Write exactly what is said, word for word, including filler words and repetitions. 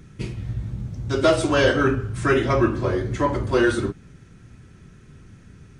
That that's the way I heard Freddie Hubbard play. Trumpet players that are